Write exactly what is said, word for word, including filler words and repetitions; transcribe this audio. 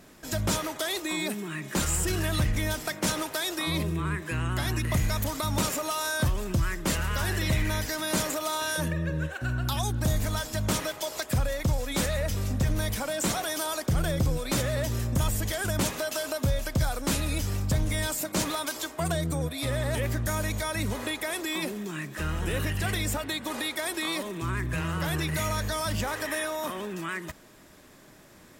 ਜੱਟਾਂ ਨੂੰ ਕਹਿੰਦੀ ਸੀਨੇ ਲੱਗਿਆ ਟੱਕਾਂ ਨੂੰ ਕਹਿੰਦੀ ਕਹਿੰਦੀ ਪੱਕਾ ਤੁਹਾਡਾ ਮਸਲਾ ਹੈ ਕਹਿੰਦੀ ਇੰਨਾ ਕਿਵੇਂ ਅਸਲਾ ਹੈ ਆਓ ਦੇਖ ਲੈ ਜੱਟਾਂ ਦੇ ਪੁੱਤ ਖਰੇ ਗੋਰੀਏ ਜਿੰਨੇ ਖਰੇ ਸਾਰੇ ਨਾਲ ਖੜੇ ਗੋਰੀਏ ਦੱਸ ਕਿਹੜੇ ਮੁੱਦੇ ਤੇ ਡਿਬੇਟ ਕਰਨੀ ਚੰਗਿਆਂ ਸਕੂਲਾਂ ਵਿੱਚ ਪੜ੍ਹੇ ਗੋਰੀਏ ਦੇਖ ਕਾਲੀ ਕਾਲੀ ਹੁੱਡੀ ਕਹਿੰਦੀ ਦੇਖ ਚੜੀ ਸਾਡੀ ਗੁੱਡੀ ਕਹਿੰਦੀ ਕਹਿੰਦੀ ਕਾਲਾ ਕਾਲਾ ਛਕਦੇ ਹੋ